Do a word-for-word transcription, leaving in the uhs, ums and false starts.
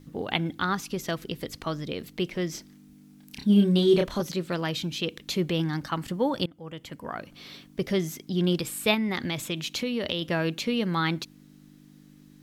and ask yourself if it's positive, because you need a positive relationship to being uncomfortable in order to grow, because you need to send that message to your ego, to your mind.